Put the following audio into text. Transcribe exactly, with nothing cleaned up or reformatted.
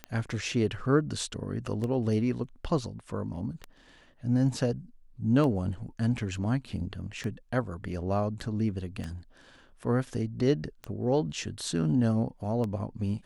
After she had heard the story, the little lady looked puzzled for a moment, and then said, "No one who enters my kingdom should ever be allowed to leave it again, for if they did, the world should soon know all about me